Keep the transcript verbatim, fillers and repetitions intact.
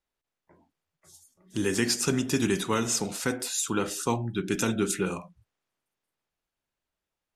Les extrémités de l'étoile sont faites sous la forme de pétales de fleurs.